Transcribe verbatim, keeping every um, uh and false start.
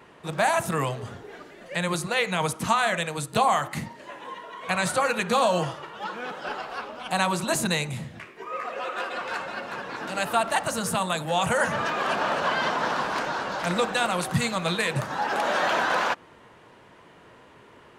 the bathroom, and it was late, and I was tired, and it was dark, and I started to go, and I was listening, and I thought, that doesn't sound like water. I looked down, I was peeing on the lid.